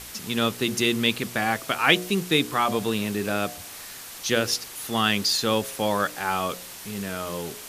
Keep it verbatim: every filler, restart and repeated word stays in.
you know, if they did make it back. But I think they probably ended up just flying so far out, you know,